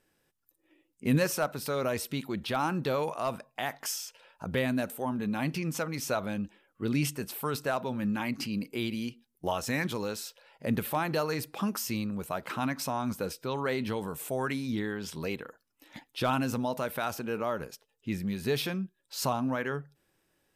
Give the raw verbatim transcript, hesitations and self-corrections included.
In this episode, I speak with John Doe of X, a band that formed in nineteen seventy-seven, released its first album in nineteen eighty, Los Angeles, and defined L A's punk scene with iconic songs that still rage over forty years later. John is a multifaceted artist. He's a musician, songwriter,